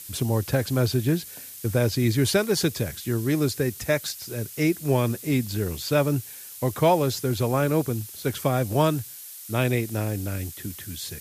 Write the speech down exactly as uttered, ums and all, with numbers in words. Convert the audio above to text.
some more text messages, if that's easier. Send us a text, your real estate texts at eight one eight zero seven, or call us. There's a line open, six five one, nine eight nine, nine two two six.